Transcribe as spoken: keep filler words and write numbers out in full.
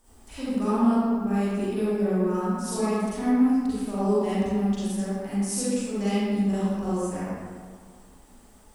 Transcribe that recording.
Feel bound up by the earlier one, so I determined to follow them to Manchester and search for them in the hotels there.